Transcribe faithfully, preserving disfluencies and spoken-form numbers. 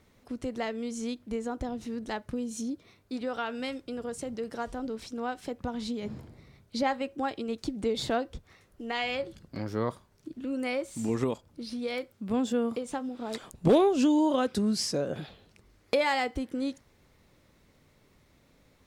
écouter de la musique, des interviews, de la poésie. Il y aura même une recette de gratin dauphinois faite par J N. J'ai avec moi une équipe de choc. Naël. Bonjour. Lounès. Bonjour. J N. Bonjour. Et Samouraï. Bonjour à tous. Et à la technique,